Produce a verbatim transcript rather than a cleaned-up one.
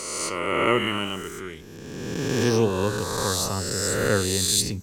That would be my number three. Sounds very interesting.